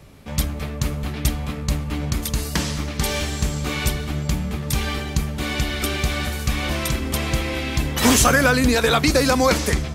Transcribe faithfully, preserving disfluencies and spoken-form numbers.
Cruzaré la línea de la vida y la muerte.